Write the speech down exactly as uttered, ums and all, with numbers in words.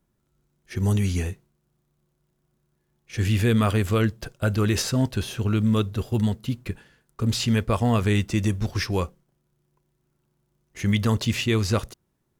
Je m'ennuyais. Je vivais ma révolte adolescente sur le mode romantique comme si mes parents avaient été des bourgeois. Je m'identifiais aux artistes